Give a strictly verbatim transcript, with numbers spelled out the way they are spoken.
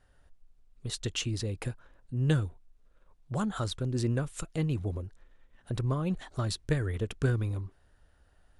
Mister Cheesacre, no. One husband is enough for any woman, and mine lies buried at Birmingham.